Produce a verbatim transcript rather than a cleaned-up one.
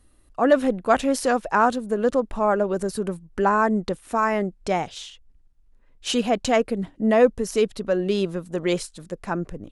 Olive had got herself out of the little parlour with a sort of blind, defiant dash. She had taken no perceptible leave of the rest of the company.